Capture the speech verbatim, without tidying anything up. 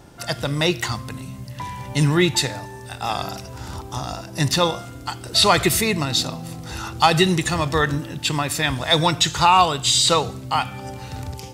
at the May Company in retail uh, uh, until so I could feed myself. I didn't become a burden to my family. I went to college, so I,